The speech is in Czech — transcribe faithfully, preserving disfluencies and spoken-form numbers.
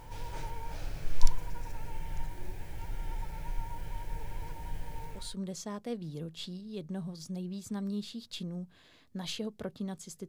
osmdesáté výročí jednoho z nejvýznamnějších činů našeho protinacistického